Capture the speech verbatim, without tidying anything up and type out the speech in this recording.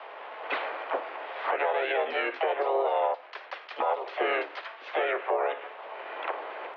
I got a uh, new federal uh, Model two stator for it.